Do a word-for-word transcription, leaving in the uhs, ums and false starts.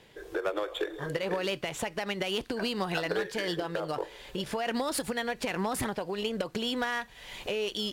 de la noche. Andrés Boleta, exactamente, ahí estuvimos en Andrés, la noche del domingo. Y fue hermoso, fue una noche hermosa, nos tocó un lindo clima, eh, y,